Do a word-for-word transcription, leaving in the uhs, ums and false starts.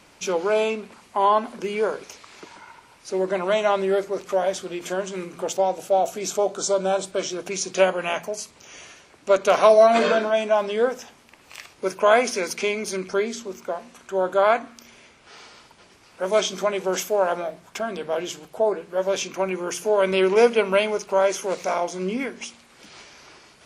shall reign on the earth. So we're going to reign on the earth with Christ when he turns. And of course, all the fall feasts focus on that, especially the Feast of Tabernacles. But uh, how long are we going to reign on the earth with Christ as kings and priests with God, to our God? Revelation twenty, verse four, I won't turn there, but I'll just quote it. Revelation twenty, verse four, and they lived and reigned with Christ for a thousand years.